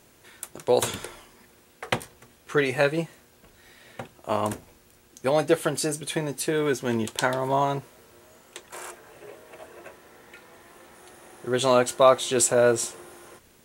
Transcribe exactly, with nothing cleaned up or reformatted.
They're both pretty heavy. Um, the only difference is between the two is when you power them on. The original Xbox just has